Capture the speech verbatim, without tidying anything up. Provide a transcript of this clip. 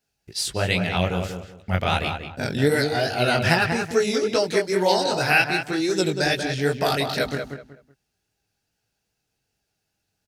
sweating out of my body. Uh, you're, I, and I'm happy for you. Don't get me wrong. I'm happy for you that it matches your body temperature.